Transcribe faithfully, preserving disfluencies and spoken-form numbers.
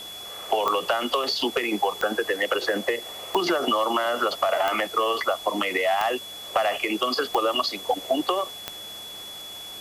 Por lo tanto, es súper importante tener presente pues, las normas, los parámetros, la forma ideal, para que entonces podamos en conjunto